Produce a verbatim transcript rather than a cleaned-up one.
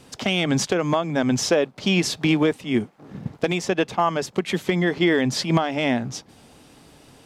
came and stood among them and said, "Peace be with you." Then he said to Thomas, "Put your finger here and see my hands.